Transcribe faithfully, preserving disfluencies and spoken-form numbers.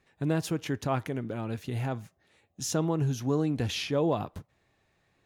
And that's what you're talking about. If you have someone who's willing to show up